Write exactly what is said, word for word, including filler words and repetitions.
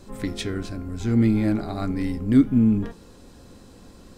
features, and we're zooming in on the Newton